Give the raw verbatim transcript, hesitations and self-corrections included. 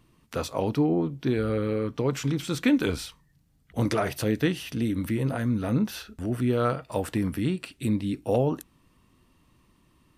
das Auto der Deutschen liebstes Kind ist. Und gleichzeitig leben wir in einem Land, wo wir auf dem Weg in die All